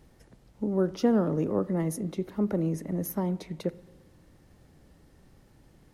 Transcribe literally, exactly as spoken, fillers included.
were generally organized into companies and assigned to different